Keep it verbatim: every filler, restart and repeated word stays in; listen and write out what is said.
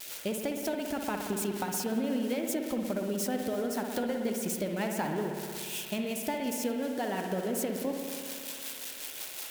Esta histórica participación evidencia el compromiso de todos los actores del sistema de salud. En esta edición los galardones del F U C